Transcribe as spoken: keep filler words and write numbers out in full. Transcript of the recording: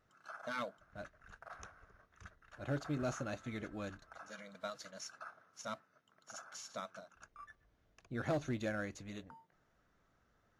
Ow! That, that hurts me less than I figured it would, considering the bounciness. Stop. Just stop that. Your health regenerates if you didn't